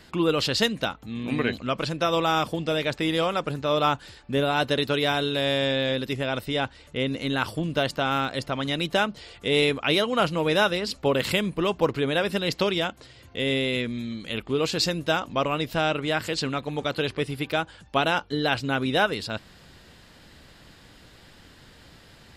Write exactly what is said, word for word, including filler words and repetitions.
Club de los sesenta. Hombre. Lo ha presentado la Junta de Castilla y León, lo ha presentado la delegada territorial eh, Leticia García en, en la Junta esta, esta mañanita. Eh, hay algunas novedades, por ejemplo, por primera vez en la historia, eh, el Club de los sesenta va a organizar viajes en una convocatoria específica para las Navidades.